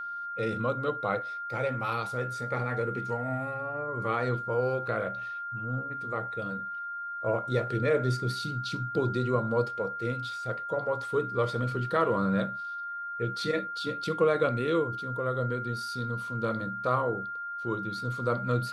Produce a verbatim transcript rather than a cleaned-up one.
É irmão do meu pai. Cara, é massa. Aí sentava na garupa e vão, vai, eu vou, cara. Muito bacana. Ó, e a primeira vez que eu senti o poder de uma moto potente, sabe qual moto foi? Lógico, também foi de carona, né? Eu tinha, tinha, tinha um colega meu, tinha um colega meu do ensino fundamental, foi do ensino fundamental,